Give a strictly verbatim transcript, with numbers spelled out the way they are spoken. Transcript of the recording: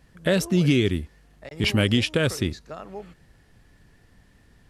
Ezt ígéri, és meg is teszi.